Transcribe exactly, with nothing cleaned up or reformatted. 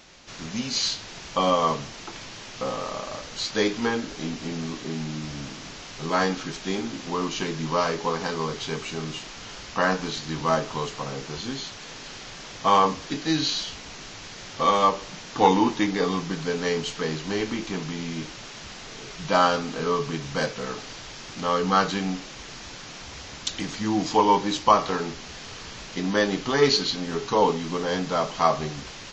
this uh, uh, statement in, in, in line fifteen, where we say divide, equal, handle exceptions, parenthesis, divide, close parenthesis, um, it is uh, polluting a little bit the namespace. Maybe it can be done a little bit better. Now imagine if you follow this pattern in many places in your code, you're going to end up having